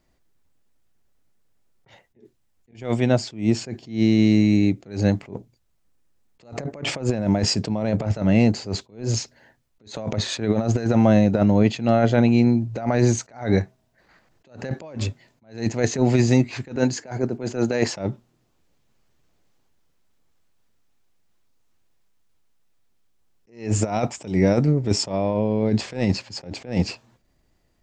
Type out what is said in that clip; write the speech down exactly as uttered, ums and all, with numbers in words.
Eu já ouvi na Suíça que, por exemplo, tu até pode fazer, né? Mas se tu mora em apartamento, essas coisas, o pessoal a partir chegou nas dez da manhã e da noite, não, já ninguém dá mais descarga. Tu até pode, mas aí tu vai ser o vizinho que fica dando descarga depois das dez, sabe? Exato, tá ligado? O pessoal é diferente, o pessoal é diferente.